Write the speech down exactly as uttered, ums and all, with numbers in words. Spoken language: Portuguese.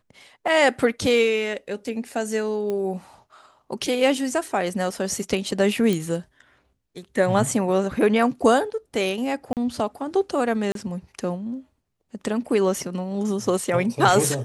É, porque eu tenho que fazer o, o que a juíza faz, né? Eu sou assistente da juíza. Então, Uhum. assim, a reunião quando tem é com, só com a doutora mesmo. Então, é tranquilo, assim, eu não uso o social Só, em só ajuda, casa.